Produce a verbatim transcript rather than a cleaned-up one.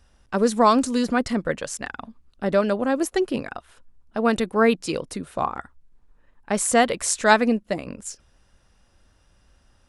I was wrong to lose my temper just now. I don't know what I was thinking of. I went a great deal too far. I said extravagant things.